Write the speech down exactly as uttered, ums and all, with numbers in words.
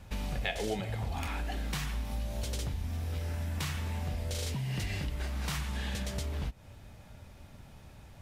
Yeah, we'll make a lot.